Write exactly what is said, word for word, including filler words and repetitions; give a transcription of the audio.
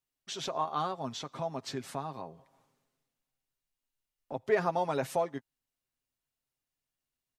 Moses og Aaron så kommer til farao og beder ham om at lade folket